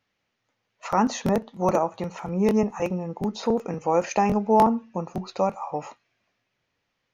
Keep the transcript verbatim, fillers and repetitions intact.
Franz Schmidt wurde auf dem familieneigenen Gutshof in Wolfstein geboren und wuchs dort auf.